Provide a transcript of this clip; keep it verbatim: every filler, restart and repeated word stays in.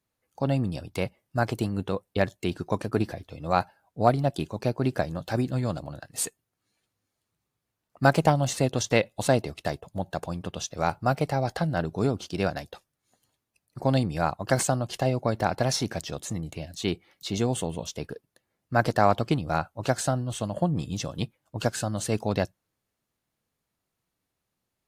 この意味において、マーケティングとやっていく顧客理解というのは、終わりなき顧客理解の旅のようなものなんです。マーケターの姿勢として押さえておきたいと思ったポイントとしては、マーケターは単なる御用聞きではないと。この意味は、お客さんの期待を超えた新しい価値を常に提案し、市場を創造していく。マーケターは時には、お客さんのその本人以上に、お客さんの成功であ